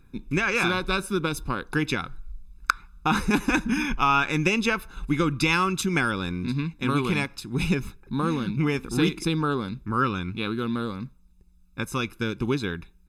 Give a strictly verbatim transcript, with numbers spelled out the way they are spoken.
Yeah, yeah. So that, that's the best part. Great job. uh, and then, Jeff, we go down to Maryland, mm-hmm. and Merlin. we connect with... Merlin. With say, Rick, say Merlin. Merlin. Yeah, we go to Merlin. That's like the, the wizard.